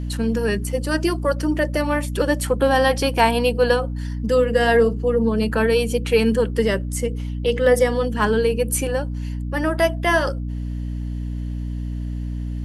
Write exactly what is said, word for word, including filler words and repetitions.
পছন্দ হয়েছে, যদিও প্রথমটাতে আমার ওদের ছোটবেলার যে কাহিনীগুলো, দুর্গা আর অপুর মনে করো এই যে ট্রেন ধরতে যাচ্ছে, এগুলো যেমন ভালো লেগেছিল। মানে ওটা একটা